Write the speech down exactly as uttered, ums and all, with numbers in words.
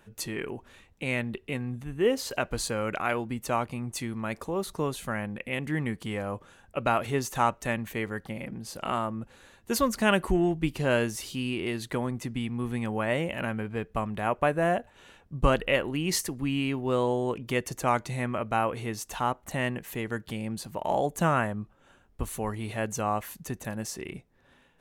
too. And in this episode, I will be talking to my close, close friend, Andrew Nucchio, about his top ten favorite games. Um, this one's kind of cool because he is going to be moving away, and I'm a bit bummed out by that. But at least we will get to talk to him about his top ten favorite games of all time before he heads off to Tennessee.